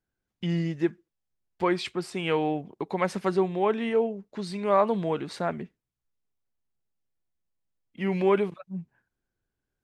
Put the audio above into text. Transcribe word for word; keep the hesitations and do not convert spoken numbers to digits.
E depois, tipo assim, eu, eu começo a fazer o molho e eu cozinho lá no molho, sabe? E o molho.